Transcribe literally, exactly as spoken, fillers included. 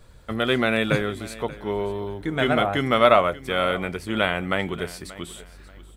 me lõime neile ju siis kokku kümme, kümme, kümme väravat ja nendes ülejäänud mängudes siis, kus